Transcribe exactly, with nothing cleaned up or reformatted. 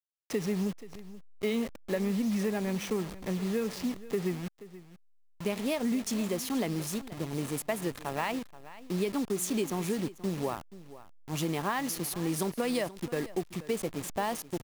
taisez-vous, taisez-vous. Et la musique disait la même chose. Elle disait aussi, taisez-vous, taisez-vous. Derrière l'utilisation de la musique dans les espaces de travail, il y a donc aussi des enjeux de pouvoir. En général, ce sont les employeurs qui veulent occuper cet espace pour